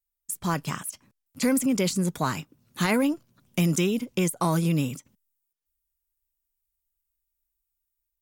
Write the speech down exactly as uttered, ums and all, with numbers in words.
podcast. Terms and conditions apply. Hiring? Indeed is all you need.